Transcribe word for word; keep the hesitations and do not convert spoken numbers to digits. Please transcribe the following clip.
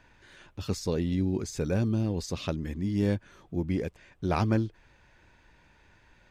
أخصائيو السلامة والصحة المهنية وبيئة العمل